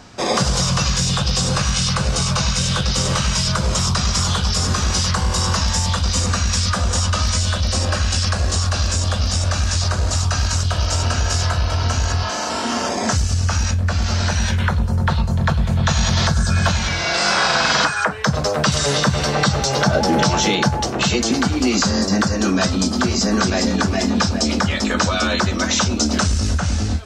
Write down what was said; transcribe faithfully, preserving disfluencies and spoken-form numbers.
J'étudie les anomalies, les anomalies, anomalies. Il n'y a que moi et les machines.